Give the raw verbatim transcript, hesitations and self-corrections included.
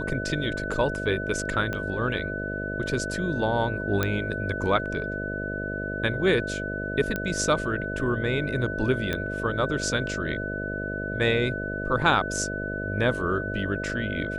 continue to cultivate this kind of learning, which has too long lain neglected, and which, if it be suffered to remain in oblivion for another century, may, perhaps, never be retrieved.